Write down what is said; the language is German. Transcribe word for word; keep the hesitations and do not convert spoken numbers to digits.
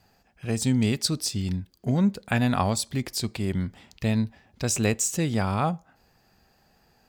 Resümee zu ziehen und einen Ausblick zu geben, denn das letzte Jahr